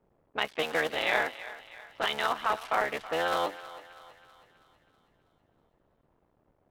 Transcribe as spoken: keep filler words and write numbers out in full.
my finger there, so I know how far to build.